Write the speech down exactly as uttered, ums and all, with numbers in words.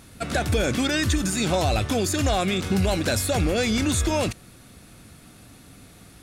Tapan, durante o desenrola com o seu nome, o nome da sua mãe e nos conte.